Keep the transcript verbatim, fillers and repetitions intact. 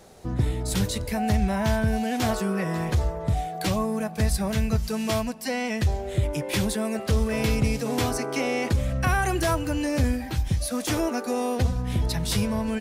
솔직한 내 마음을 마주해 거울 앞에 서는 것도 머뭇대. 이 표정은 또 왜 이리도 어색해. 아름다운 건 늘 소중하고 잠시 머물